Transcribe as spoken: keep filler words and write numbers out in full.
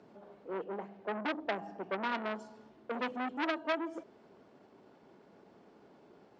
eh, las conductas que tomamos, en definitiva, cuál es